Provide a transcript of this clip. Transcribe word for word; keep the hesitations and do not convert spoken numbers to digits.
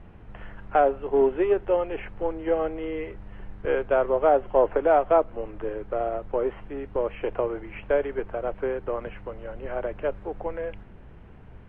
از حوزه دانش بنیانی در واقع از قافله عقب مونده و بایستی با شتاب بیشتری به طرف دانش بنیانی حرکت بکنه.